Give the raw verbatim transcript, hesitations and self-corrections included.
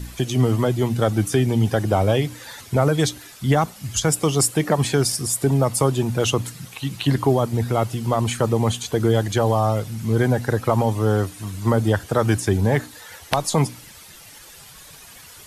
siedzimy w medium tradycyjnym i tak dalej. No ale wiesz, ja przez to, że stykam się z, z tym na co dzień też od ki- kilku ładnych lat i mam świadomość tego, jak działa rynek reklamowy w mediach tradycyjnych, patrząc